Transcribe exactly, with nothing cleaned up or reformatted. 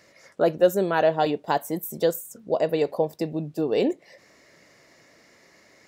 Like, it doesn't matter how you pat it, just whatever you're comfortable doing.